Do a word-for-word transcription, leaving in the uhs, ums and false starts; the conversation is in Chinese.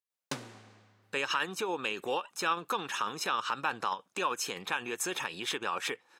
北韩就美国将更长向韩半岛调遣战略资产一事表示，